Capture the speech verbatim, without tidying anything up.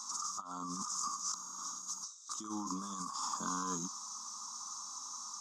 um, skilled men. Uh,